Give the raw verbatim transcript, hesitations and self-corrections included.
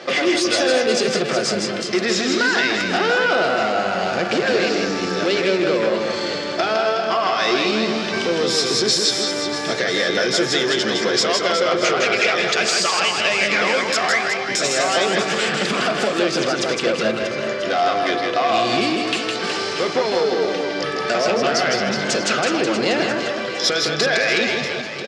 Whose turn is it for the present? It is mine. Ah, okay. Where you going to go? Uh, I... What was... Is this... Okay, yeah, no, this is the original place. I'll go... I'm trying to get you to side. There you go. I thought Lewis was about to pick you up then. No, I'm good. Yeek. Purple. That's a nice one. It's a tiny one, yeah. So today...